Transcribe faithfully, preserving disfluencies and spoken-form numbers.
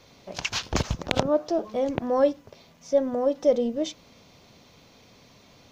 Първото е мой, са моите рибешки.